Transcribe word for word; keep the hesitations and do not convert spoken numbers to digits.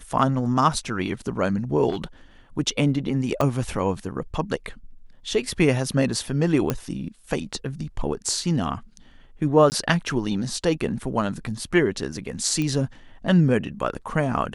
final mastery of the Roman world, which ended in the overthrow of the Republic. Shakespeare has made us familiar with the fate of the poet Cinna, who was actually mistaken for one of the conspirators against Caesar and murdered by the crowd.